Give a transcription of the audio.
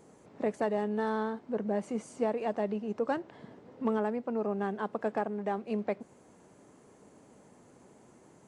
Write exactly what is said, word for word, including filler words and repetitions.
reksadana berbasis syariah tadi itu kan mengalami penurunan. Apakah karena dalam impact